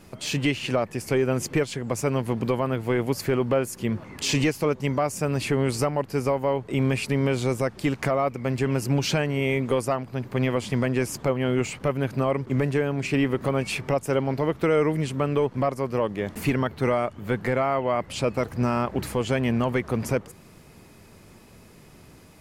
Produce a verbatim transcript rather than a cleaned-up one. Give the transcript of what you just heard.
trzydzieści lat. Jest to jeden z pierwszych basenów wybudowanych w województwie lubelskim. trzydziestoletni basen się już zamortyzował i myślimy, że za kilka lat będziemy zmuszeni go zamknąć, ponieważ nie będzie spełniał już pewnych norm i będziemy musieli wykonać prace remontowe, które również będą bardzo drogie. Firma, która wygrała przetarg na utworzenie nowej koncepcji